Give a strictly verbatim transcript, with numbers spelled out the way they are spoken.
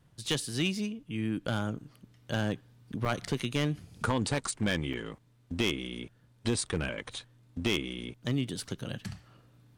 It's just as easy. You uh, uh, right-click again. Context menu. D. Disconnect. D. And you just click on it.